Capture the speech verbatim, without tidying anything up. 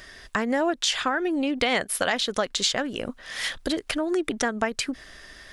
I know a charming new dance that I should like to show you, but it can only be done by two.